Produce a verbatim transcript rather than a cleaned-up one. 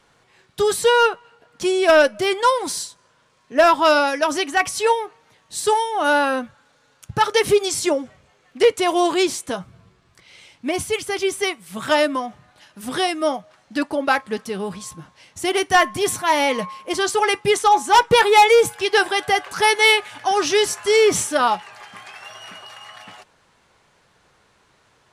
Tous ceux qui euh, dénoncent leur, euh, leurs exactions sont, euh, par définition, des terroristes. Mais s'il s'agissait vraiment, vraiment de combattre le terrorisme, c'est l'État d'Israël et ce sont les puissances impérialistes qui devraient être traînées en justice.